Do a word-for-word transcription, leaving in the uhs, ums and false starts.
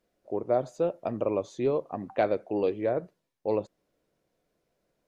Acordar-se en relació amb cada col·legiat o la